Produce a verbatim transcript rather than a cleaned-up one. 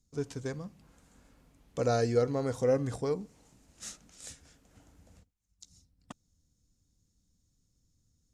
de este tema para ayudarme a mejorar mi juego.